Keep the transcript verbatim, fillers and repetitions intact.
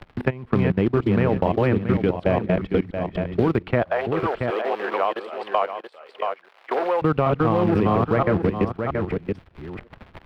thing from the neighbor's mailbox and just back at you, or the cat, or the cat. Your welder dot com is